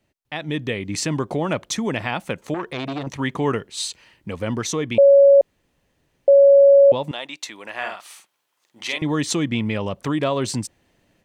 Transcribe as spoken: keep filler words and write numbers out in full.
At midday, December corn up two and a half at four eighty and three quarters. November soybean twelve ninety-two and a half. January soybean meal up three dollars and